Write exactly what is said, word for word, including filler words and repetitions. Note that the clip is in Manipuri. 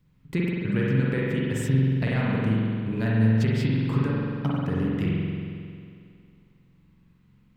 ꯇꯤꯛ ꯔꯦꯇꯤꯅꯣꯄꯦꯊꯤ ꯑꯁꯤ ꯑꯌꯥꯝꯕꯗꯤ ꯉꯟꯅ ꯆꯦꯛꯁꯤꯟ ꯈꯨꯗꯝ ꯑꯃꯠꯇ ꯂꯩꯇꯦ꯫